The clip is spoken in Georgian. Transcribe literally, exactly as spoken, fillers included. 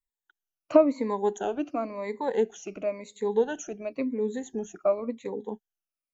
თავისი მოღვაწეობით მან მოიგო ექვსი გრემის ჯილდო და ჩვიდმეტი ბლუზის მუსიკალური ჯილდო.